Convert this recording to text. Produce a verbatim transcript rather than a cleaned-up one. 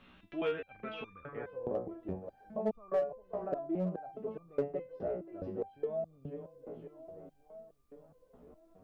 puede resolver. Vamos a hablar, vamos a hablar también de la situación de Texas, la situación